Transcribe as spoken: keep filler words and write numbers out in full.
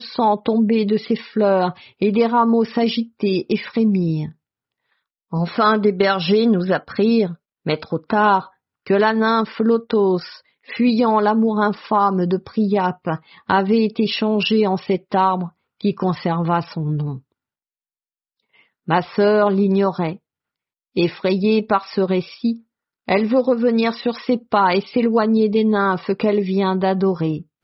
sang tomber de ses fleurs et des rameaux s'agiter et frémir. Enfin des bergers nous apprirent, mais trop tard, que la nymphe Lotos, fuyant l'amour infâme de Priape, avait été changée en cet arbre qui conserva son nom. Ma sœur l'ignorait. Effrayée par ce récit, elle veut revenir sur ses pas et s'éloigner des nymphes qu'elle vient d'adorer.